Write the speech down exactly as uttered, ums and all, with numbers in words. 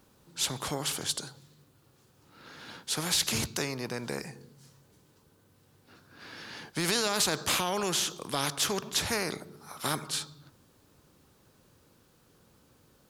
som korsfæstet. Så hvad skete der egentlig den dag? Vi ved også, at Paulus var totalt ramt.